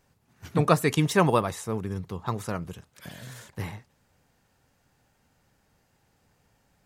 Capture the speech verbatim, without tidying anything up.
돈가스에 김치랑 먹어야 맛있어. 우리는 또 한국 사람들은. 네.